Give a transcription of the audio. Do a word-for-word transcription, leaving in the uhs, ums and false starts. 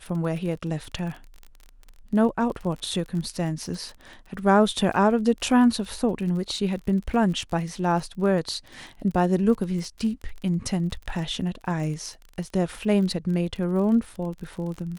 from where he had left her. No outward circumstances had roused her out of the trance of thought in which she had been plunged by his last words, and by the look of his deep, intent, passionate eyes, as their flames had made her own fall before them.